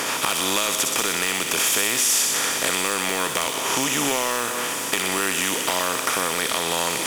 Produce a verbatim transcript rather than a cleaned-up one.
I'd love to put a name with the face and learn more about who you are and where you are currently along